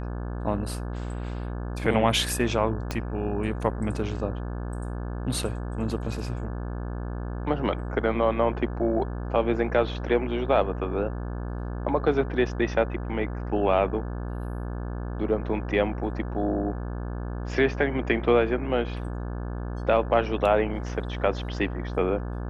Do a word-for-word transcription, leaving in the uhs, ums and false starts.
Oh, não sei. Tipo, eu não acho que seja algo tipo eu propriamente ajudar. Não sei, pelo menos eu penso dessa forma. Mas, mano, querendo ou não, tipo, talvez em casos extremos ajudava, tá a ver? É uma coisa que terias de deixar, tipo, meio que de lado durante um tempo, tipo, seria estranho, tem toda a gente, mas dá para ajudar em certos casos específicos, tá a ver?